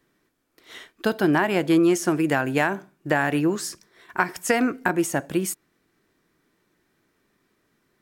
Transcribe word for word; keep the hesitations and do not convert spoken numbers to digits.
Toto nariadenie som vydal ja, Darius, a chcem, aby sa prísne